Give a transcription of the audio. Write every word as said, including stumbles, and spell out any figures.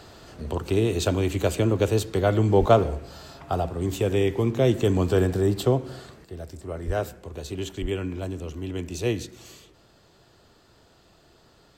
porque esa modificación lo que hace es pegarle un bocado a la provincia de Cuenca y que monte en entredicho que la titularidad, porque así lo escribieron en el año dos mil veintiséis,